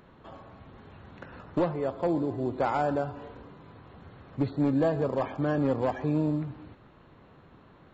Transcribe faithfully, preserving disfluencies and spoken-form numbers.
وهي قوله تعالى: بسم الله الرحمن الرحيم